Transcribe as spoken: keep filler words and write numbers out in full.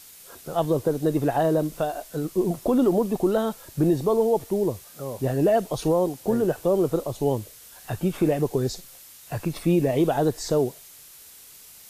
افضل ثالث نادي في العالم، فكل الامور دي كلها بالنسبه له هو بطوله. أوه. يعني لاعب اسوان كل أوه. الاحترام لفريق اسوان، اكيد في لعيبه كويسه، اكيد في لعيبه عايزه تتسوق،